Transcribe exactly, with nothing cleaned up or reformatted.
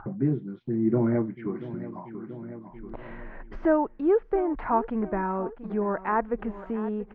business, then you don't have a choice any longer. So you've been talking about your advocacy